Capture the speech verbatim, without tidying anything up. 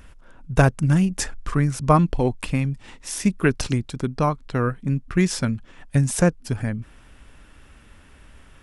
That night, Prince Bumpo came secretly to the doctor in prison and said to him,